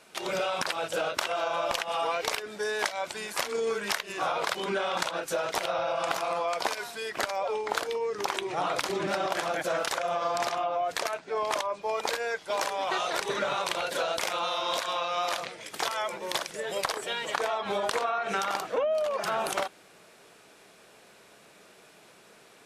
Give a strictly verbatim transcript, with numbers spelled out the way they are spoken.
Hakuna matata, watembea vizuri, hakuna matata, wamefika uhuru, hakuna matata, watoto wamboneka, hakuna matata. Jambo, jambo bwana.